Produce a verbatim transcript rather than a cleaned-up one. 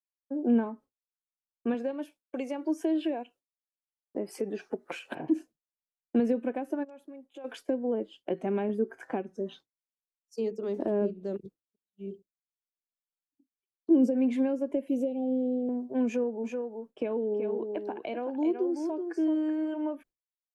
Não. Mas damas, por exemplo, sei jogar. Deve ser dos poucos. Mas eu, por acaso, também gosto muito de jogos de tabuleiros. Até mais do que de cartas. Sim, eu também prefiro uh, damas. Uns amigos meus até fizeram um, um jogo, um jogo que é o... Que é o epá, era o Ludo, era o Ludo só que uma